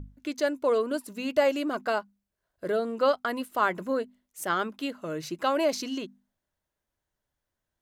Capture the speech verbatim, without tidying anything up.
Kitchen पळोवनूच wheat oily म्हाका. रंग आनी फाटभूंय सामकी हळशिकावणी आशिल्ली.